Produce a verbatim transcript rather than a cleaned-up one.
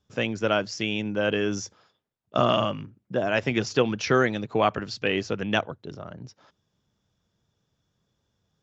things that I've seen that is um, that I think is still maturing in the cooperative space are the network designs.